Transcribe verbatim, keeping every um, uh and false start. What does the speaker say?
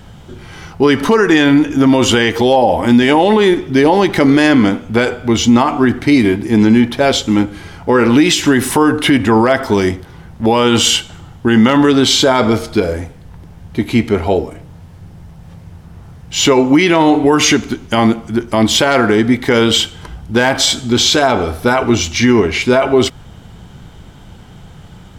Well, he put it in the Mosaic Law, and the only the only commandment that was not repeated in the New Testament, or at least referred to directly, was remember the Sabbath day to keep it holy. So we don't worship on on Saturday because that's the Sabbath. That was Jewish. That was